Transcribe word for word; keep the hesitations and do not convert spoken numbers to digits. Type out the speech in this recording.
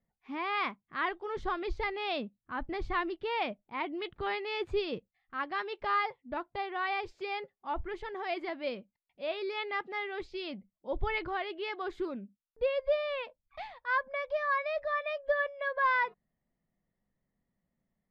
হ্যাঁ, আর কোনো সমস্যা নেই। আপনার স্বামীকে অ্যাডমিট করে নিয়েছি। আগামীকাল ডক্টর রয় আসছেন, অপারেশন হয়ে যাবে। এই নেন আপনার রসিদ, ওপরে ঘরে গিয়ে বসুন। দিদি, আপনাকে অনেক অনেক ধন্যবাদ।